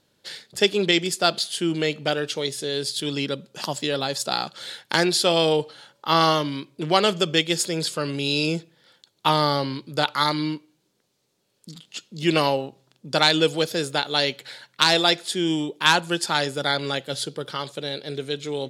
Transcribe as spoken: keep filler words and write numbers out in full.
taking baby steps to make better choices, to lead a healthier lifestyle. And so um, one of the biggest things for me um, that I'm, you know, that I live with is that, like, I like to advertise that I'm, like, a super confident individual